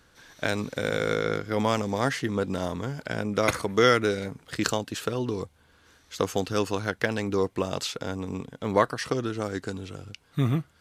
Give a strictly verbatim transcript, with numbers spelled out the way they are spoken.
En uh, Ramana Maharshi met name. En daar gebeurde gigantisch veel door. Dus daar vond heel veel herkenning door plaats. En een, een wakker schudden zou je kunnen zeggen. Mm-hmm.